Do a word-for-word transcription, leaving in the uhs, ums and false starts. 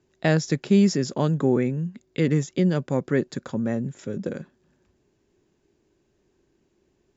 As the case is ongoing, it is inappropriate to comment further.